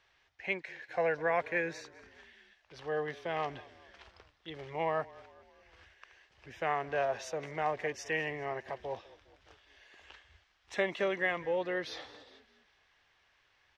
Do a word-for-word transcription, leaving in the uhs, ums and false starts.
pink colored rock is, is where we found even more. We found uh, some malachite staining on a couple ten kilogram boulders.